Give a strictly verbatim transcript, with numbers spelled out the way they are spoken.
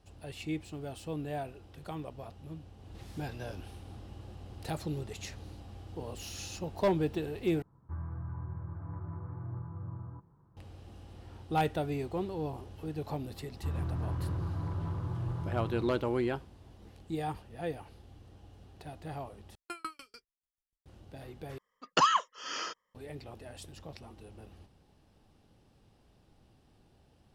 Et skip som var så nær til gamla baden, men uh, det funnet det ikke. Og så kom vi til i leita vi igång og, og vi kom til til enda baden. Hva har du leita vi, ja? Ja, ja, ja. Det, det har vi. Bæg, bæg. I England, ja, i Skottland, men